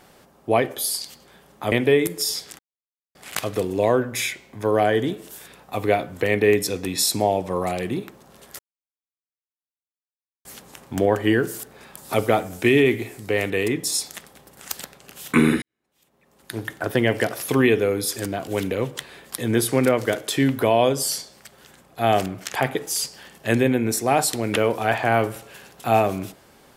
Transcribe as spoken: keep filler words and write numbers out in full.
wipes, Band-Aids of the large variety. I've got Band-Aids of the small variety. More here. I've got big Band-Aids. I think I've got three of those in that window. In this window, I've got two gauze um, packets. And then in this last window, I have um,